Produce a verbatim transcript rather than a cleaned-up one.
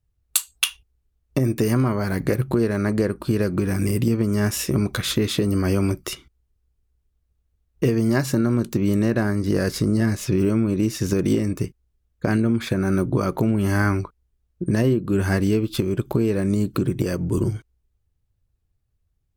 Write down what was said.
Ente y'amabara garikwera n'agarikwiragura nerya ebinyaatsi omu kasheeshe enyima y'omuti. Ebinyaatsi n'omuti biine erangi ya kinyaatsi biri omu irisizo ry'ente kandi omushana nigwaka omu ihangwe. N'ahaiguru hariyo ebicu birikwera n'eiguru rya bururu.